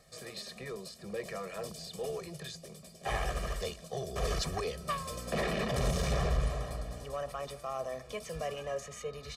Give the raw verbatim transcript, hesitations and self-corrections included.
These skills to make our hunts more interesting. They always win. You want to find your father? Get somebody who knows the city to